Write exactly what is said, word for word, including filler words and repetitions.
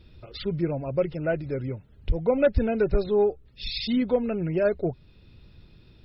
su birom a barkin ladi da riyon. To gwamnatin nan da ta zo shi gwamnan ya yi